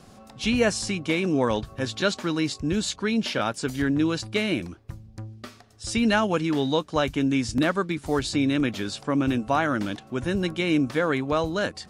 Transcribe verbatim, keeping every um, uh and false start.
G S C Game World has just released new screenshots of your newest game. See now what he will look like in these never-before-seen images from an environment within the game very well lit.